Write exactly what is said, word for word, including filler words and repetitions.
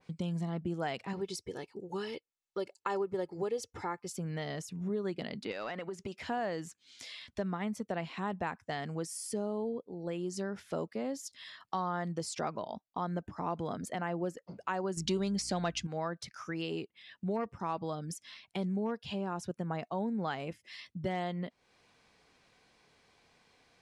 things. And I'd be like, I would just be like, what? Like, I would be like, what is practicing this really going to do? And it was because the mindset that I had back then was so laser focused on the struggle, on the problems. And I was, I was doing so much more to create more problems and more chaos within my own life than